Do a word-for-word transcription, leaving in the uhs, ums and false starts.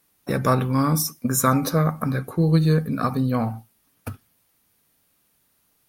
der Balois Gesandter an der Kurie in Avignon.